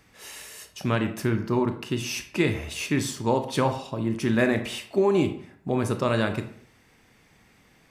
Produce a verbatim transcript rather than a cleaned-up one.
주말 이틀도 그렇게 쉽게 쉴 수가 없죠. 일주일 내내 피곤이 몸에서 떠나지 않게